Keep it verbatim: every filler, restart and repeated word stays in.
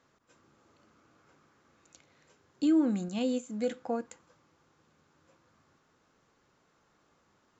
и у меня есть сберкот